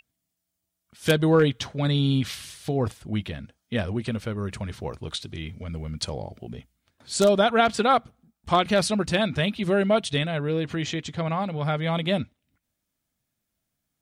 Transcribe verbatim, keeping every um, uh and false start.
February twenty-fourth weekend. Yeah, the weekend of February twenty-fourth looks to be when the Women Tell All will be. So that wraps it up. Podcast number ten. Thank you very much, Dana. I really appreciate you coming on, and we'll have you on again.